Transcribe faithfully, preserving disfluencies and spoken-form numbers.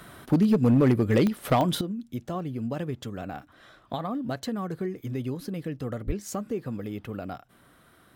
புதிய முன்மொழிவுகளை பிரான்சும் இத்தாலியும் வரவேற்றுள்ளன. ஆனால் மற்ற நாடுகள் இந்த யோசனைகள் தொடர்பில் சந்தேகம் வெளியிட்டுள்ளன.